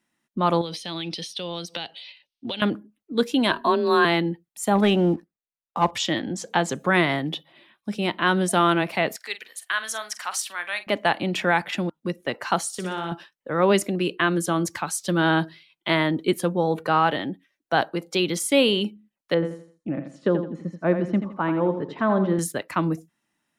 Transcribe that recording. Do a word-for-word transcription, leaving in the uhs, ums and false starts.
model of selling to stores. But when I'm looking at online selling options as a brand, looking at Amazon, okay, it's good, but it's Amazon's customer. I don't get that interaction with, with the customer. They're always going to be Amazon's customer, and it's a walled garden. But with D two C, there's, you know, still, this is oversimplifying all of the challenges that come with